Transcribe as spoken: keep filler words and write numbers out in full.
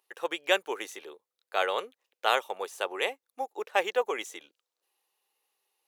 পদাৰ্থবিজ্ঞান পঢ়িছিলোঁ কাৰণ তাৰ সমস্যাবোৰে মোক উৎসাহিত কৰিছিল।